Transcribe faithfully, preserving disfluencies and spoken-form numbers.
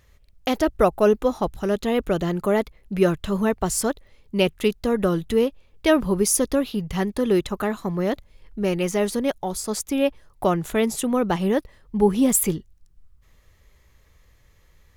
এটা প্ৰকল্প সফলতাৰে প্ৰদান কৰাত ব্যৰ্থ হোৱাৰ পাছত নেতৃত্বৰ দলটোৱে তেওঁৰ ভৱিষ্যতৰ সিদ্ধান্ত লৈ থকাৰ সময়ত মেনেজাৰজনে অস্বস্তিৰে কনফাৰেঞ্চ ৰুমৰ বাহিৰত বহি আছিল।